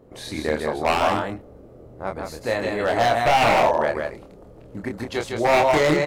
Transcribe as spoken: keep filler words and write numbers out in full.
See, there's a line. I've been standing here a half hour already. You could just walk in,